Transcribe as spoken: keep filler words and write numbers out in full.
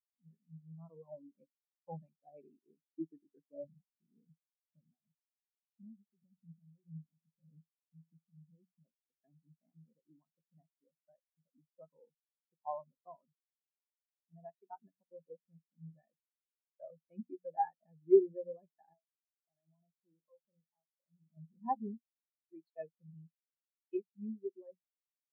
you're, you're not alone if phone anxiety is super, super threatening to you right now. And this is something I'm moving necessary and just being very close to friends and family that you want to connect with, but that you struggle to call on the phone. And I've actually gotten a couple of voicemails from you guys. So thank you for that. I really, really like that. And I wanted to open it up to anyone who hasn't reached out to me. If you would like